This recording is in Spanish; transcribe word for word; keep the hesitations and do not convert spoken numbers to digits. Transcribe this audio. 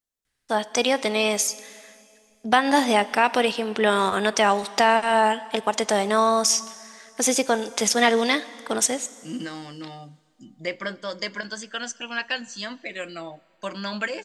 Soda Stereo tenés bandas de acá, por ejemplo, No te va a gustar, El Cuarteto de Nos. No sé si con- te suena alguna, ¿conoces? No, no. De pronto, de pronto sí conozco alguna canción, pero no. Por nombres